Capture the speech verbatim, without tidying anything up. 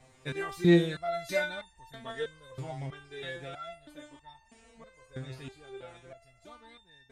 de valenciana, pues en cualquier momento de, de la en esta época, bueno, pues de esta isla de la, de la